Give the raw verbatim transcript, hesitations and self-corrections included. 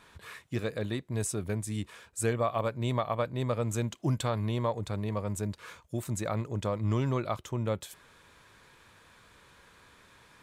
Ihre Erlebnisse, wenn Sie selber Arbeitnehmer, Arbeitnehmerin sind, Unternehmer, Unternehmerin sind, rufen Sie an unter null null acht hundert